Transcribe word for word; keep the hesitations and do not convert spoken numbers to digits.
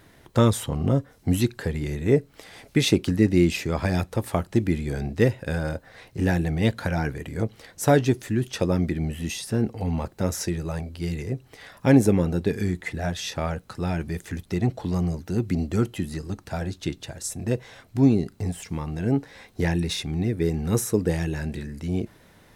Daha sonra müzik kariyeri bir şekilde değişiyor. Hayata farklı bir yönde e, ilerlemeye karar veriyor. Sadece flüt çalan bir müzisyen olmaktan sıyrılan Geri, aynı zamanda da öyküler, şarkılar ve flütlerin kullanıldığı bin dört yüz yıllık tarihçe içerisinde bu enstrümanların yerleşimini ve nasıl değerlendirildiği